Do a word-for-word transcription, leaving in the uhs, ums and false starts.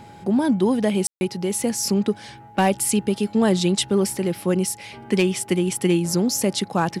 alguma dúvida a respeito desse assunto, participe aqui com a gente pelos telefones três três três um, sete quatro